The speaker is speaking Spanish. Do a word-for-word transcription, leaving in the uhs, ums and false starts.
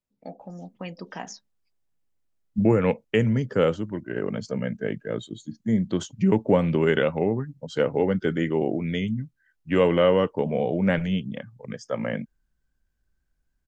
¿O cómo fue en tu caso? Bueno, en mi caso, porque honestamente hay casos distintos, yo cuando era joven, o sea, joven te digo un niño, yo hablaba como una niña, honestamente.